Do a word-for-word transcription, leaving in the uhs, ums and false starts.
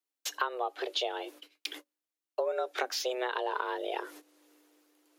Ambaŭ preĝejoj, unu proksime al la alia.